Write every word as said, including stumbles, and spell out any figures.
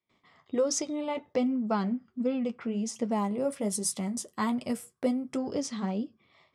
Low signal at pin one will decrease the value of resistance, and if pin two is high,